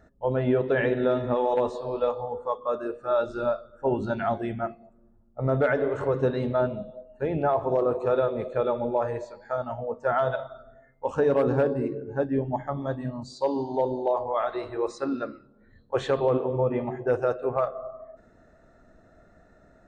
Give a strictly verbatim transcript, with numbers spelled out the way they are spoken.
ومن يطع الله ورسوله فقد فاز فوزا عظيما. أما بعد، إخوة الإيمان، فإن أفضل الكلام كلام الله سبحانه وتعالى، وخير الهدي هدي محمد صلى الله عليه وسلم، وشر الأمور محدثاتها